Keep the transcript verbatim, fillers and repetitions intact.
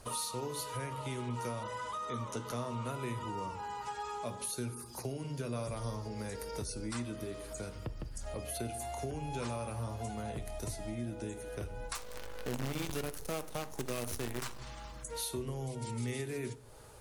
अफसोस है कि उनका इंतकाम न ले हुआ। अब सिर्फ खून जला रहा हूँ मैं एक तस्वीर देखकर। अब सिर्फ खून जला रहा हूँ मैं एक तस्वीर देखकर। उम्मीद रखता था खुदा से, सुनो मेरे